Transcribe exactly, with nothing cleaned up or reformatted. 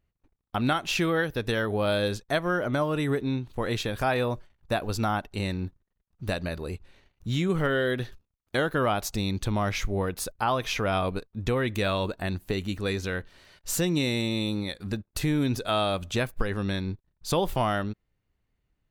I'm not sure that there was ever a melody written for Eshet Chayil that was not in that medley. You heard Erica Rothstein, Tamar Schwartz, Alex Schraub, Dori Gelb, and Faggy Glazer singing the tunes of Jeff Braverman, Soul Farm,